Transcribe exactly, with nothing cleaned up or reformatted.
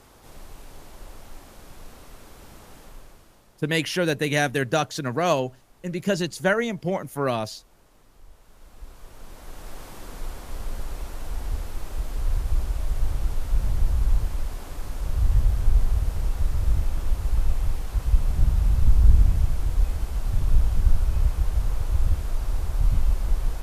to make sure that they have their ducks in a row. And because it's very important for us